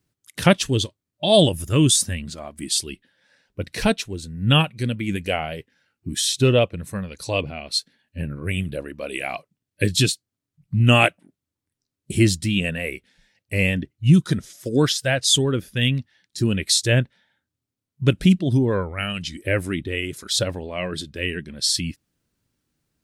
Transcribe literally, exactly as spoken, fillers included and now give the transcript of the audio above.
Kutch was all of those things, obviously, but Kutch was not going to be the guy who stood up in front of the clubhouse and reamed everybody out. It's just not his D N A. And you can force that sort of thing to an extent, but people who are around you every day for several hours a day are going to see